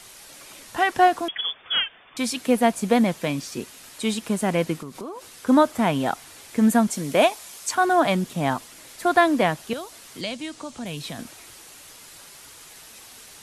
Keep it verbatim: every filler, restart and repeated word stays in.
팔팔공 주식회사 지벤에프엔씨, 주식회사 레드구구, 금호타이어, 금성침대, 천호앤케어, 초당대학교, 레뷰코퍼레이션,